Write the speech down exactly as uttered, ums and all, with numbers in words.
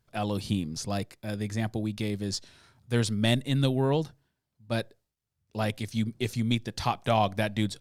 Elohims. Like uh, the example we gave is there's men in the world, but like if you if you meet the top dog, that dude's